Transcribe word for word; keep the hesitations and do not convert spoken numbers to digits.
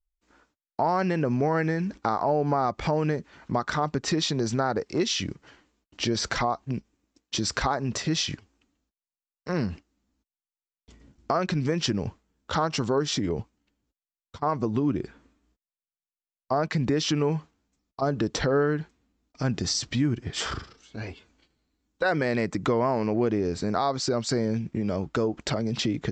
On in the morning, I own my opponent. My competition is not an issue. Just cotton, just cotton tissue. Mm. Unconventional, controversial, convoluted, unconditional, undeterred, undisputed. Hey, that man ain't the GOAT. I don't know what is. And obviously I'm saying, you know, GOAT tongue in cheek.